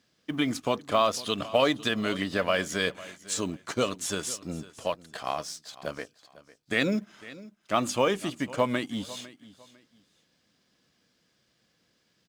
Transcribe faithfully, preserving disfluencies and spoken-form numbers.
Lieblingspodcast und heute möglicherweise zum kürzesten Podcast der Welt. Denn ganz häufig bekomme ich